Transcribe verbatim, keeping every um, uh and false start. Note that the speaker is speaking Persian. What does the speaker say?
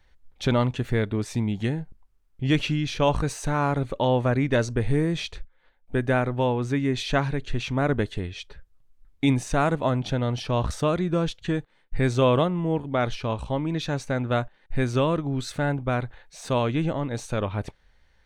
چنان که فردوسی میگه یکی شاخ سرو آورید از بهشت، به دروازه شهر کشمر بکشت. این سرو آنچنان شاخساری داشت که هزاران مرغ بر شاخها می نشستند و هزار گوسفند بر سایه آن استراحت.